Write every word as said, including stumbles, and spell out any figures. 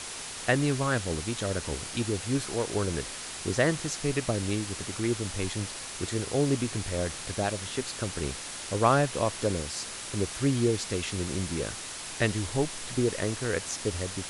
and the arrival of each article, either of use or ornament, was anticipated by me with a degree of impatience which can only be compared to that of a ship's company arrived off Delos from a three-year station in India, and who hoped to be at anchor at Spithead before